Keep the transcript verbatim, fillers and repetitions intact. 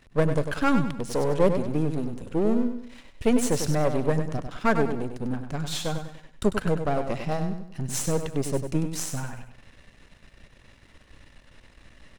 When the Count was already leaving the room, Princess Mary went up hurriedly to Natasha, took her by the hand, and said with a deep sigh,